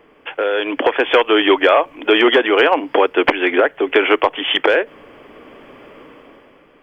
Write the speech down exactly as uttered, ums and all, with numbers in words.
Euh, une professeure de yoga, de yoga du rire, pour être plus exact, auquel je participais.